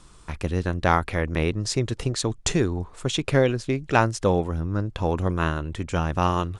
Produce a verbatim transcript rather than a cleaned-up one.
Jacketed and dark-haired maiden seemed to think so too, for she carelessly glanced over him and told her man to drive on.